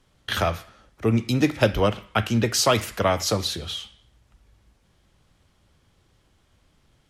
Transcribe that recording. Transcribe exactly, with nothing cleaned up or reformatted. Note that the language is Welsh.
uchaf rhwng un deg pedwar ac un deg saith gradd Celsius.